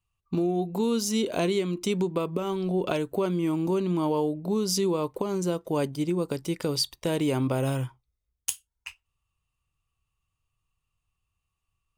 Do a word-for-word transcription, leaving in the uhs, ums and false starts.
Muuguzi aliyemtibu babangu alikuwa miongoni mwa wauguzi wa kwanza kuajiriwa katika hospitali ya Mbarara.